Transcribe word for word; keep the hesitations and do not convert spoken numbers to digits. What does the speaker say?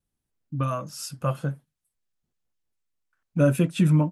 Bah, c'est parfait. Bah, effectivement.